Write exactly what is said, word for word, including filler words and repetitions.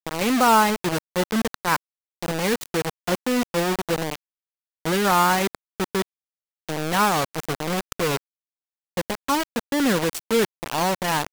By and by it was opened a crack, and there stood an ugly old woman, clear eyes, crooked, and gnarled as a woman's wig. But the house within her was good for all that.